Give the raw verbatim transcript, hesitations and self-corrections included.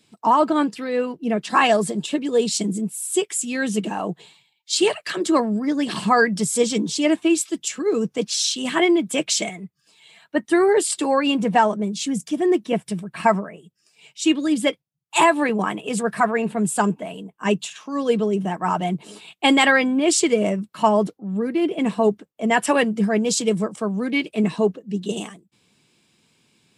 all gone through, you know, trials and tribulations. And six years ago, she had to come to a really hard decision. She had to face the truth that she had an addiction. But through her story and development, she was given the gift of recovery. She believes that everyone is recovering from something. I truly believe that, Robin. And that her initiative called Rooted in Hope, and that's how her initiative for Rooted in Hope began.